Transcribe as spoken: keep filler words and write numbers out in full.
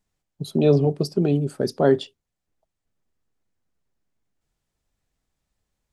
Consumir as roupas também faz parte.